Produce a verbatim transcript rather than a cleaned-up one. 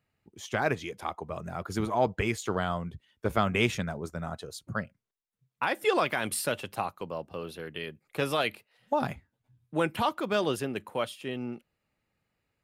strategy at Taco Bell now, because it was all based around the foundation that was the Nacho Supreme. I feel like I'm such a Taco Bell poser, dude. Because like, why? When Taco Bell is in the question,